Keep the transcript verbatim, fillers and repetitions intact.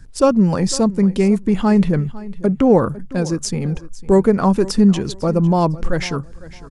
Suddenly something gave behind him, a door, as it seemed, broken off its hinges by the mob pressure.